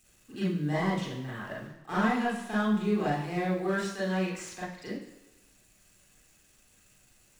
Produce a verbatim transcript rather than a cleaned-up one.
Imagine, madam, I have found you a hair worse than I expected.